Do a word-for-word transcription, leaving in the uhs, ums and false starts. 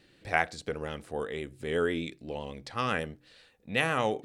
PACT has been around for a very long time. Now,